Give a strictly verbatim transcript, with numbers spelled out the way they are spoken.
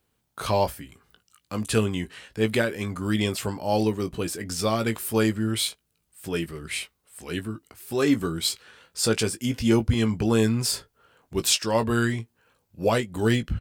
coffee. I'm telling you, they've got ingredients from all over the place. Exotic flavors, flavors, flavor, flavors, such as Ethiopian blends with strawberry, white grape,